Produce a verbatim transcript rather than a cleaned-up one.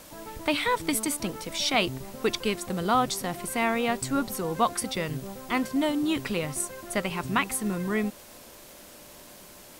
They have this distinctive shape, which gives them a large surface area to absorb oxygen, and no nucleus, so they have maximum room